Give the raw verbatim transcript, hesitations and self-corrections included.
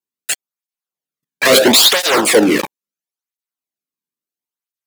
has been stolen from you.